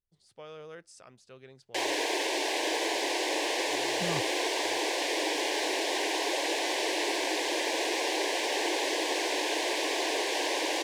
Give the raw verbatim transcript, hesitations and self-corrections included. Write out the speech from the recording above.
spoiler alerts. I'm still getting spoiled. Oh.